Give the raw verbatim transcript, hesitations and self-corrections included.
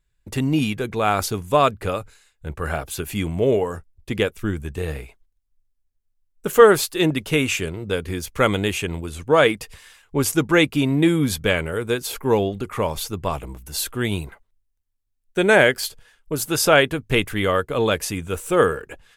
to need a glass of vodka and perhaps a few more to get through the day. The first indication that his premonition was right was the breaking news banner that scrolled across the bottom of the screen. The next was the sight of Patriarch Alexei the Third,